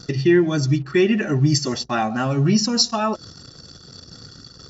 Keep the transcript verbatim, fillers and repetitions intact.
here was we created a resource file. Now a resource file